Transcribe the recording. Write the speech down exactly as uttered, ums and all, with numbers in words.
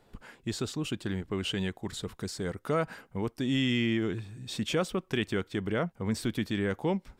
и со слушателями повышения курсов ка эс эр ка. Вот и сейчас, вот третьего октября, в Институте Реакомп